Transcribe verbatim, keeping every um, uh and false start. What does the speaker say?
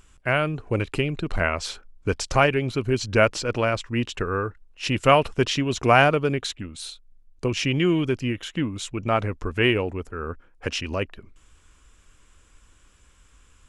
And when it came to pass that tidings of his debts at last reached her, she felt that she was glad of an excuse, though she knew that the excuse would not have prevailed with her had she liked him.